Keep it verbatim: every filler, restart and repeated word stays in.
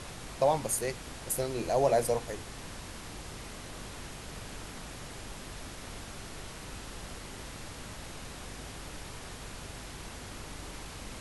طبعا، بس ايه، بس انا الاول عايز اروح ايه.